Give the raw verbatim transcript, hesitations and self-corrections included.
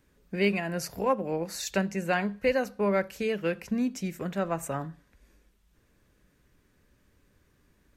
Wegen eines Rohrbruchs stand die Sankt Petersburger Kehre knietief unter Wasser.